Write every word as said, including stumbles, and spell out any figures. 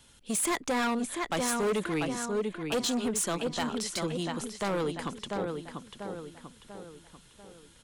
He sat down, he sat by, down slow degrees, by slow degrees, edging himself edging about himself till he was thoroughly comfortable. Thoroughly comfortable.